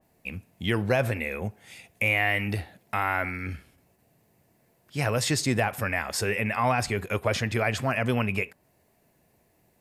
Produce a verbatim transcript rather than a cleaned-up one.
your revenue, and um, yeah, let's just do that for now. So, and I'll ask you a, a question or two. I just want everyone to get